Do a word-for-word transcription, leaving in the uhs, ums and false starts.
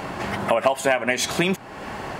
Oh, it helps to have a nice clean